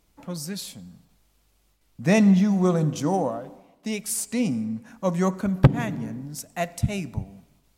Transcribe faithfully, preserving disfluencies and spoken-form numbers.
position. Then you will enjoy the esteem of your companions at table.